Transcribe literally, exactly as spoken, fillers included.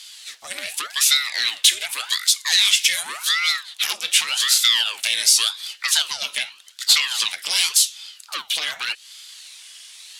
Two different things. I asked you how the transistor penis. Let's have a look at it. So, at a glance, the player